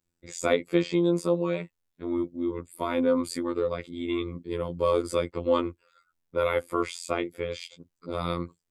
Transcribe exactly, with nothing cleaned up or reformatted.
sight fishing in some way, and we, we would find them, see where they're like eating, you know, bugs, like the one that I first sight fished. Um,